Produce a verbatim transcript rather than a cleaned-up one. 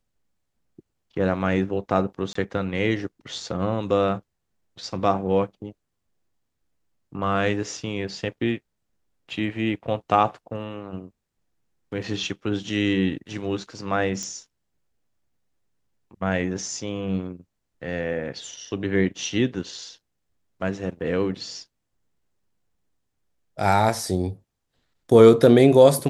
que era mais voltado pro sertanejo, pro samba, pro samba rock. Mas assim, eu sempre tive contato com, com esses tipos de, de músicas mais, mais assim, é, subvertidas, mais rebeldes. Ah, sim. Pô, eu também gosto